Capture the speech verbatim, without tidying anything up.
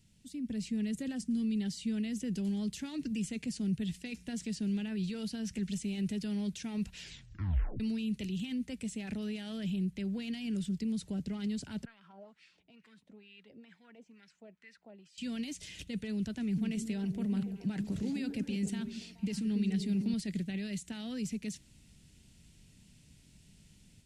Sus impresiones de las nominaciones de Donald Trump, dice que son perfectas, que son maravillosas, que el presidente Donald Trump es muy inteligente, que se ha rodeado de gente buena y en los últimos cuatro años ha trabajado en construir mejores y más fuertes coaliciones. Le pregunta también Juan Esteban por Mar- Marco Rubio, qué piensa de su nominación como secretario de Estado. Dice que es